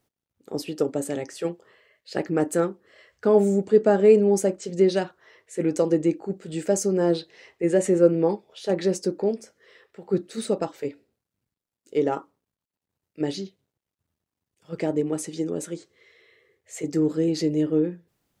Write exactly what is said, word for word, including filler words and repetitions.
Ensuite, on passe à l'action. Chaque matin, quand vous vous préparez, nous on s'active déjà. C'est le temps des découpes, du façonnage, des assaisonnements. Chaque geste compte pour que tout soit parfait. Et là, magie. Regardez-moi ces viennoiseries. C'est doré, généreux.